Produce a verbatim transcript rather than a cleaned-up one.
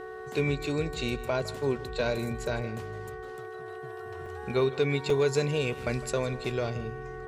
गौतमीची उंची पाच फूट चार इंच आहे. गौतमीचे वजन हे पंचावन्न किलो आहे.